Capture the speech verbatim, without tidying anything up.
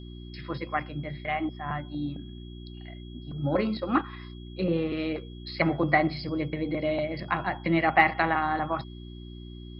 ci fosse qualche interferenza di, eh, di rumori, insomma, e siamo contenti se volete vedere, a, a tenere aperta la, la vostra